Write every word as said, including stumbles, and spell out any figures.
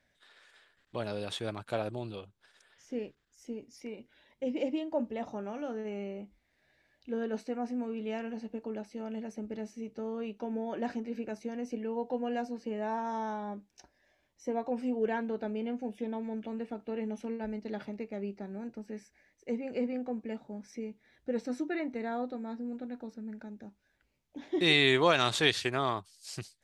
Bueno, de la ciudad más cara del mundo. Sí, sí, sí. Es, es bien complejo, ¿no? Lo de, lo de los temas inmobiliarios, las especulaciones, las empresas y todo, y cómo las gentrificaciones y luego cómo la sociedad se va configurando también en función a un montón de factores, no solamente la gente que habita, ¿no? Entonces, es bien, es bien complejo, sí. Pero está súper enterado, Tomás, de un montón de cosas, me encanta. Y bueno, sí, si no.